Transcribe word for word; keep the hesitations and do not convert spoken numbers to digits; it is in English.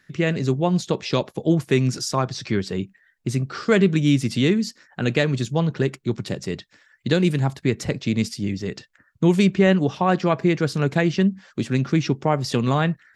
V P N is a one-stop shop for all things cybersecurity. It's incredibly easy to use, and again, with just one click, you're protected. You don't even have to be a tech genius to use it. NordVPN will hide your I P address and location, which will increase your privacy online,